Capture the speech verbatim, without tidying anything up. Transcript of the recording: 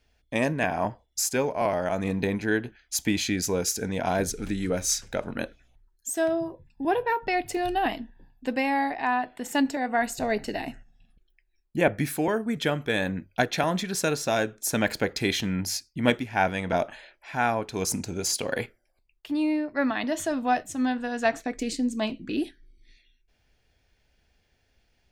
and now still are on the endangered species list in the eyes of the U S government. So what about Bear two oh nine, the bear at the center of our story today? Yeah, before we jump in, I challenge you to set aside some expectations you might be having about how to listen to this story. Can you remind us of what some of those expectations might be?